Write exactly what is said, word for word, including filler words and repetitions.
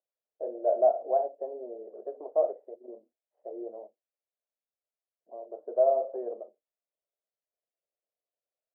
لا لا، واحد تاني اسمه صقر الشاهين. شاهين هو. آه، بس ده طير بقى.